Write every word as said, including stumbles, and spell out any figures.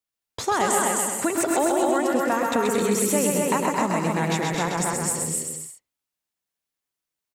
Plus, Quince only works with factories that use safe, ethical manufacturing practices.